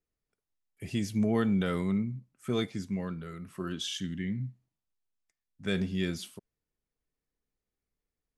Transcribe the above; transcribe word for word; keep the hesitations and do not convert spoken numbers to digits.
he's more known. I feel like he's more known for his shooting than he is for